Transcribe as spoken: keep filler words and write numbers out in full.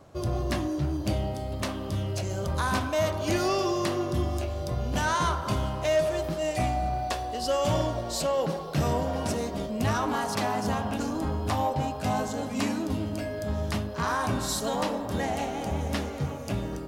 Till I met you, now everything is oh so cozy. Now my skies are blue, all because of you. I'm so glad.